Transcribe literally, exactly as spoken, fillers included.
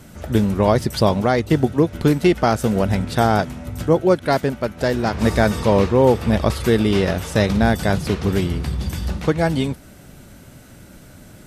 หนึ่งร้อยสิบสองไร่ที่บุกรุกพื้นที่ป่าสงวนแห่งชาติโรคอ้วนกลายเป็นปัจจัยหลักในการก่อโรคในออสเตรเลียแซงหน้าการสูบบุหรี่คนงานหญิง